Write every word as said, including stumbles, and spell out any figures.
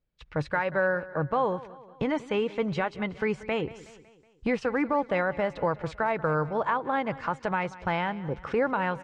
prescriber, or both, in a safe and judgment-free space. Your Cerebral therapist or prescriber will outline a customized plan with clear milestones